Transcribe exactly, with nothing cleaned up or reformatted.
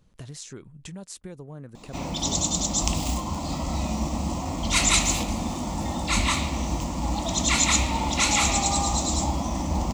That is true. Do not spare the wine of the Cabernet.